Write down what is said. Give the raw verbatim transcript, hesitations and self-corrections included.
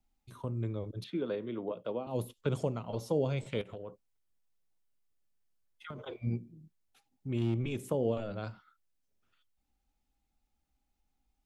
อีกคนหนึ่งอะมันชื่ออะไรไม่รู้อะแต่ว่าเอาเป็นคนอะเอาโซ่ให้เคโทสที่มันเป็นมีมีดโซ่อะนะ